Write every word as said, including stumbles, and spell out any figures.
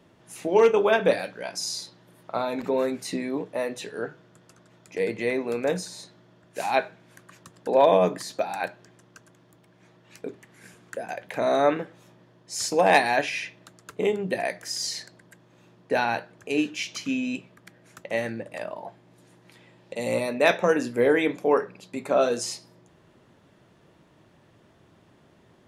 For the web address, I'm going to enter j j loomis dot blogspot dot com slash index dot h t m l. And that part is very important because